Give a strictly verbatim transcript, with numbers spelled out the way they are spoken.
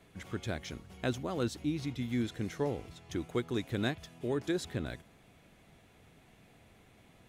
protection, as well as easy-to-use controls to quickly connect or disconnect.